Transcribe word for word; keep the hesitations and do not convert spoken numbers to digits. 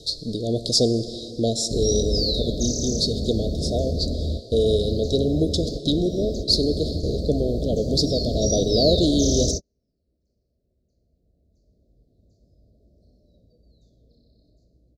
digamos que son más eh, repetitivos y esquematizados, eh, no tienen mucho estímulo, sino que es, es como, claro, música para bailar y así.